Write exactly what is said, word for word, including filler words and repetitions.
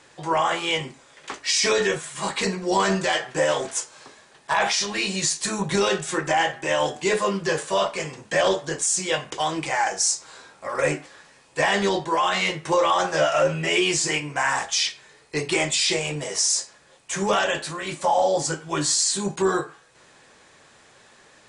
Bryan should have fucking won that belt. Actually, he's too good for that belt. Give him the fucking belt that C M Punk has. Alright? Daniel Bryan put on the amazing match against Sheamus. Two out of three falls. It was super